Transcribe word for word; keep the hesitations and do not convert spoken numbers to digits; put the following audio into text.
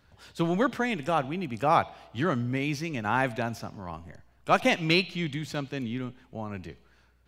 So when we're praying to God, we need to be, God, you're amazing and I've done something wrong here. God can't make you do something you don't want to do.